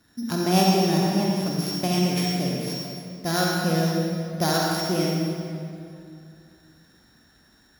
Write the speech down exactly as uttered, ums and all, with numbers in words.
Imagine a handsome Spanish face, dark hair, dark skin,